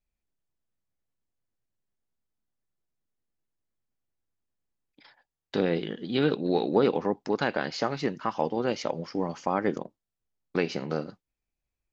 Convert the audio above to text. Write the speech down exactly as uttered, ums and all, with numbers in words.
对，因为我我有时候不太敢相信他好多在小红书上发这种类型的